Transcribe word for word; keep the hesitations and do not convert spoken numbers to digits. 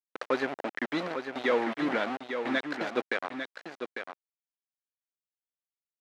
troisième concubine, Yao Yulan, une actrice d'opéra.